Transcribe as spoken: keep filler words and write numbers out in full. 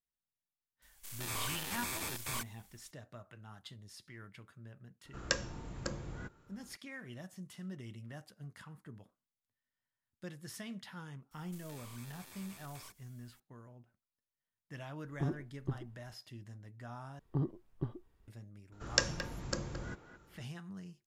The G apple is going to have to step up a notch in his spiritual commitment too. And that's scary. That's intimidating. That's uncomfortable. But at the same time, I know of nothing else in this world that I would rather give my best to than the God who has given me life, family,